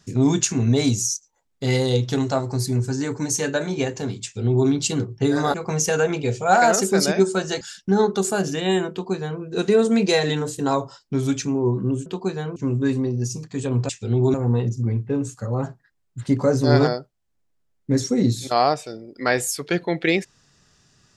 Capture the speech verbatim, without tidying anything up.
No último mês, é, que eu não tava conseguindo fazer, eu comecei a dar migué também. Tipo, eu não vou mentir, não. Teve uma que eu comecei a dar migué. Falar, ah, você Cansa, conseguiu né? fazer? Não, tô fazendo, tô cuidando. Eu dei uns migué ali no final, nos últimos. Nos, tô cuidando nos últimos dois meses assim, porque eu já não tava. Tipo, eu não vou mais aguentando ficar lá. Fiquei quase um ano. Aham. Mas foi isso. Nossa, mas super compreensível.